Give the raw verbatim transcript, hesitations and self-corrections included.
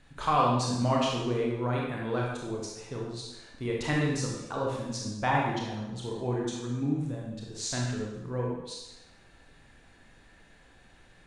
Columns had marched away right and left towards the hills. The attendants of the elephants and baggage animals were ordered to remove them to the center of the groves.